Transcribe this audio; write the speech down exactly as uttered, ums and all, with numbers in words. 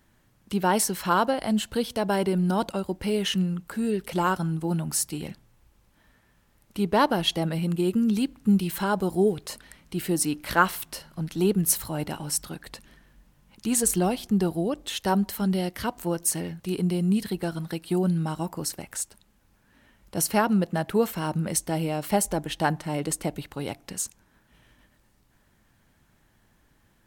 Die weiße Farbe entspricht dabei dem nordeuropäischen, kühl-klaren Wohnungsstil. Die Berberstämme hingegen liebten die Farbe Rot, die für sie Kraft und Lebensfreude ausdrückt. Dieses leuchtende Rot stammt von der Krabwurzel, die in den niedrigeren Regionen Marokkos wächst. Das Färben mit Naturfarben ist daher fester Bestandteil des Teppichprojektes.